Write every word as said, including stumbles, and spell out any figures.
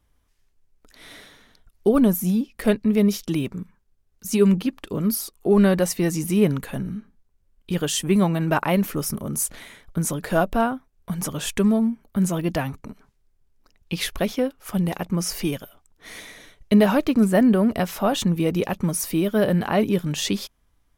Ohne sie könnten wir nicht leben. Sie umgibt uns, ohne dass wir sie sehen können. Ihre Schwingungen beeinflussen uns, unsere Körper, unsere Stimmung, unsere Gedanken. Ich spreche von der Atmosphäre. In der heutigen Sendung erforschen wir die Atmosphäre in all ihren Schichten